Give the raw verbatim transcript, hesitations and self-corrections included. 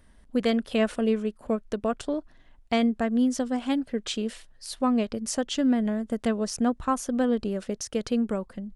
We then carefully recorked the bottle, and by means of a handkerchief swung it in such a manner that there was no possibility of its getting broken.